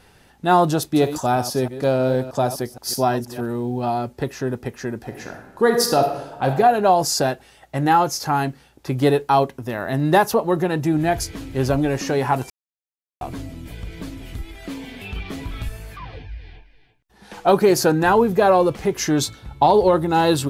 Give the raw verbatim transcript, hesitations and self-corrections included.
Now it'll just be a classic, uh, classic slide through uh, picture to picture to picture. Great stuff. I've got it all set, and now it's time to get it out there. And that's what we're going to do next, is I'm going to show you how to out. Okay, so now we've got all the pictures all organized.